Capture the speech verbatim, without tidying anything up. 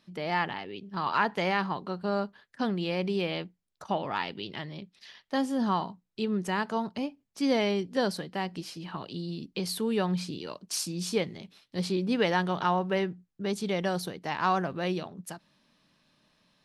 茶仔内面吼，啊茶仔吼，搁去放伫咧你的裤内面安尼。但是吼，伊毋知影讲，诶，即个热水袋其实吼，伊的使用是有期限的，就是你袂当讲啊，我买买即个热水袋啊，我就要用十